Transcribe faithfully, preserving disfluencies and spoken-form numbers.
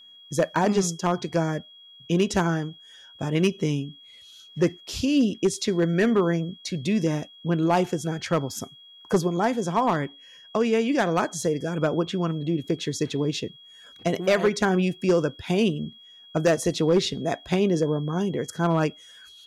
is that I just mm. talk to God anytime about anything. The key is to remembering to do that when life is not troublesome. Because when life is hard, oh yeah, you got a lot to say to God about what you want him to do to fix your situation. And right. every time you feel the pain of that situation, that pain is a reminder. It's kind of like